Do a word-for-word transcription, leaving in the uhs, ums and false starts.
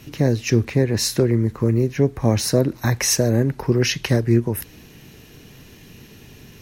که از جوکر استوری میکنید رو پارسال اکثرا کوروش کبیر گفت.